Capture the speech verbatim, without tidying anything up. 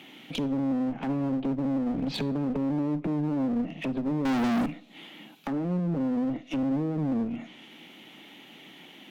given, I'm given so that they may be one as we are one. I am one and you are one.